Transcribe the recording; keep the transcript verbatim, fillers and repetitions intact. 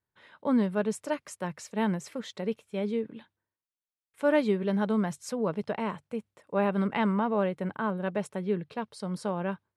Och nu var det strax dags för hennes första riktiga jul. Förra julen hade hon mest sovit och ätit, och även om Emma varit den allra bästa julklapp som Sara,